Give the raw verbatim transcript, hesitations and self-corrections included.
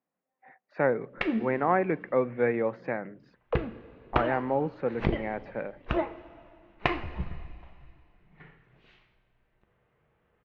So, when I look over your sands, I am also looking at her.